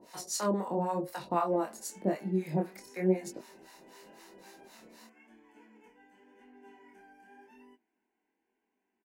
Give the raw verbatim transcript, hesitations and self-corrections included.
some of the highlights that you have experienced.